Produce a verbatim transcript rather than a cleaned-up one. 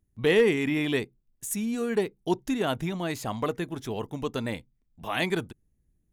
Bay ഏരിയയിലെ C. E. ഒ.യുടെ ഒത്തിരി അധികമായ ശമ്പളത്തെക്കുറിച്ച് ഓർക്കുമ്പോ തന്നെ ഭയങ്കര ദ്